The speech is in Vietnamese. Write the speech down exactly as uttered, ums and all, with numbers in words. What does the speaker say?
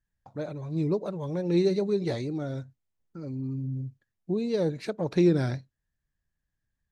Đây anh vẫn nhiều lúc anh vẫn đang đi với giáo viên dạy mà um, cuối uh, sắp vào thi này.